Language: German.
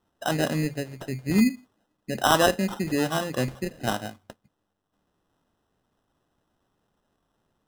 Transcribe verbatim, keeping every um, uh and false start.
an der Universität Wien mit Arbeiten zu Johann Gottfried Herder.